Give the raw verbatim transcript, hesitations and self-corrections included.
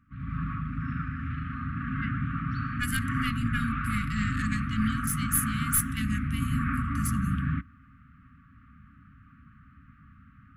Mas é porque então que H T M L, C S S, P H P é o computador.